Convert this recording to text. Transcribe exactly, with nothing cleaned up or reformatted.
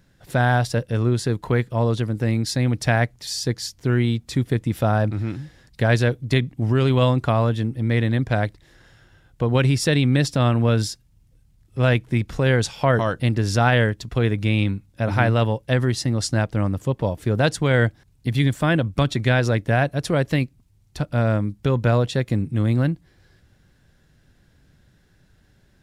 fast, elusive, quick, all those different things. Same with Tack, six three, two fifty-five. Mm-hmm. Guys that did really well in college and, and made an impact. But what he said he missed on was like the player's heart, heart. and desire to play the game at a mm-hmm. high level every single snap they're on the football field. That's where, if you can find a bunch of guys like that, that's where I think t- um, Bill Belichick in New England,